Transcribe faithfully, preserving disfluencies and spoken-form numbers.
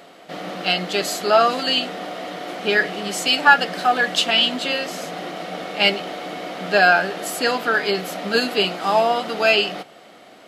and just slowly, here, you see how the color changes, and the silver is moving all the way